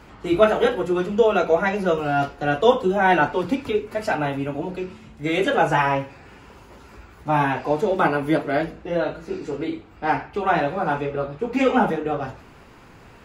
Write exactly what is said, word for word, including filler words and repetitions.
Thì quan trọng nhất của với chúng tôi là có hai cái giường là, là tốt. Thứ hai là tôi thích cái khách sạn này vì nó có một cái ghế rất là dài và có chỗ bàn làm việc đấy. Đây là sự chuẩn bị. À chỗ này là có bàn làm việc được, chỗ kia cũng làm việc được à.